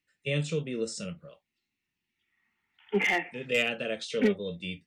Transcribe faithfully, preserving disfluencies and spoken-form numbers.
The answer will be Listina Pro. Okay. They, they add that extra level of deep